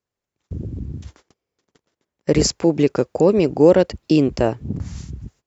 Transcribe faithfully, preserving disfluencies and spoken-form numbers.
республика коми город инта